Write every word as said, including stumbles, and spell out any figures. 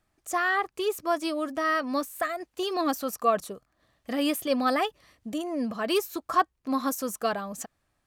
चार तिस बजी उठ्दा म शान्ति महसुस गर्छु र यसले मलाई दिनभरि सुखद महसुस गराउँछ।